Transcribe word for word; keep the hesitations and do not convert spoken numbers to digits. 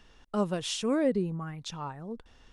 Of a surety, my child,